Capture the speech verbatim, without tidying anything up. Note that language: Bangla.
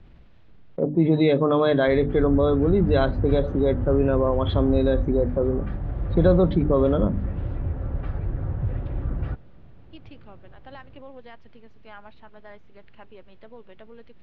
তুই যদি এখন আমায় ডাইরেক্ট এরকম ভাবে বলিস যে আজ থেকে আর সিগারেট খাবি না বা আমার সামনে এলে আর সিগারেট খাবি না, সেটা তো ঠিক হবে না না। কি ঠিক হবে না? তাহলে আমি কি বলবো যে আচ্ছা ঠিক আছে তুই আমার সামনে দাঁড়িয়ে সিগারেট খাবি, আমি এটা বলবো? এটা বললে তুই